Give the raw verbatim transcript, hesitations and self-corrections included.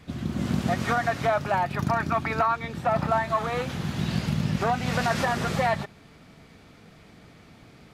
And during the jet blast, your personal belongings start flying away. Don't even attempt to catch it.